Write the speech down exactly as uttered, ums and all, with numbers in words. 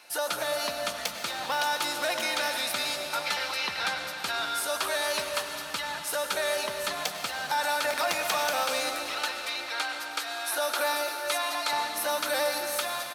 So crazy, my heart is breaking as we speak. So crazy, so crazy, I know they're going for a week. So crazy, so crazy.